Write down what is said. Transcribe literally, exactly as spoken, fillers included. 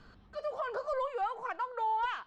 ก็ทุกคนเขาก็รู้อยู่ว่าขวัญต้องดูอะ